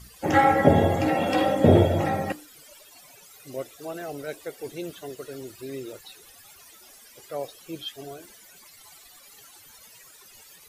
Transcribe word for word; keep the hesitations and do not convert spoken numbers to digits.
বর্তমানে আমরা একটা কঠিন সংকটের মধ্যে দিয়ে যাচ্ছি, একটা অস্থির সময়।